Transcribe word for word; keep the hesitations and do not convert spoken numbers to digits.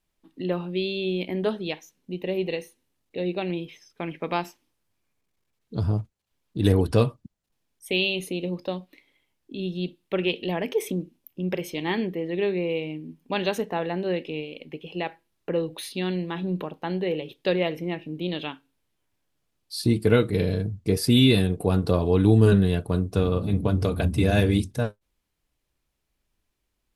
Los vi en dos días, vi tres y tres. Los vi con mis, con mis papás. Ajá. ¿Y les gustó? Sí, sí, les gustó. Y porque la verdad que es im- impresionante. Yo creo que, bueno, ya se está hablando de que, de que es la producción más importante de la historia del cine argentino ya. Sí, creo que, que sí, en cuanto a volumen y a cuanto, en cuanto a cantidad de vistas.